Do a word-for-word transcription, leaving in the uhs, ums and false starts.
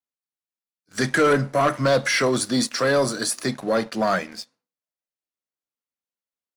The current park map shows these trails as thick white lines.